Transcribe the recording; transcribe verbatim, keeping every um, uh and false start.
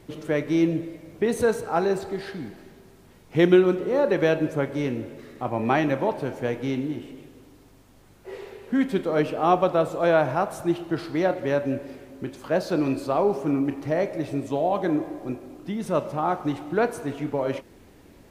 nicht vergehen, bis es alles geschieht. Himmel und Erde werden vergehen, aber meine Worte vergehen nicht. Hütet euch aber, dass euer Herz nicht beschwert werden mit Fressen und Saufen und mit täglichen Sorgen und dieser Tag nicht plötzlich über euch.